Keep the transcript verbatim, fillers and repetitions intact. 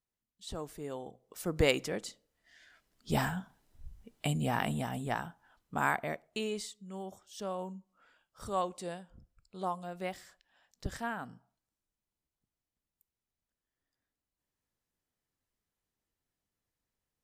zoveel verbeterd. Ja, en ja, en ja, en ja. Maar er is nog zo'n grote, lange weg te gaan.